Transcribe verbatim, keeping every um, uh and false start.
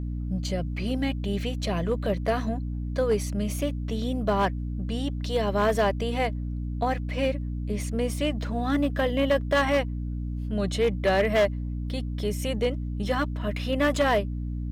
जब भी मैं टीवी चालू करता हूँ तो इसमें से तीन बार बीप की आवाज आती है और फिर इसमें से धुआं निकलने लगता है। मुझे डर है कि किसी दिन यह फट ही न जाए।